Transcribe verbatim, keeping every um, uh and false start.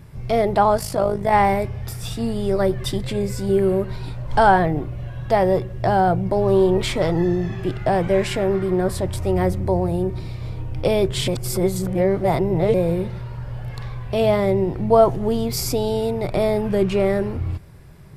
and also that he like teaches you uh, that uh, bullying shouldn't be, uh, there shouldn't be no such thing as bullying. It is prevented. And what we've seen in the gym